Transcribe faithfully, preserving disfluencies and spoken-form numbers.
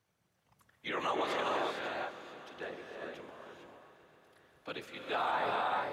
You don't know what's going to happen today or tomorrow. But if you die,